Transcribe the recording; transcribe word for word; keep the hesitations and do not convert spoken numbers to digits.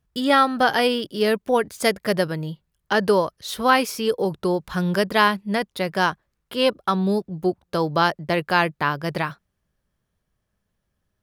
ꯏꯌꯥꯝꯕ ꯑꯩ ꯑꯦꯔꯄꯣꯔꯠ ꯆꯠꯀꯗꯕꯅꯤ, ꯑꯗꯣ ꯁ꯭ꯋꯥꯏꯁꯤ ꯑꯣꯇꯣ ꯐꯪꯒꯗ꯭ꯔꯥ ꯅꯠꯇ꯭ꯔꯒ ꯀꯦꯕ ꯑꯃꯨꯛ ꯕꯨꯛ ꯇꯧꯕ ꯗꯔꯀꯥꯔ ꯇꯥꯒꯗ꯭ꯔꯥ?